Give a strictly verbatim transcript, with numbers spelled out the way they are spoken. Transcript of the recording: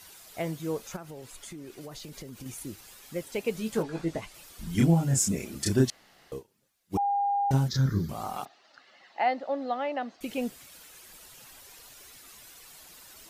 and your travels to Washington, D C. Let's take a detour. We'll be back. You are listening to the show with Jaruma. And online, I'm speaking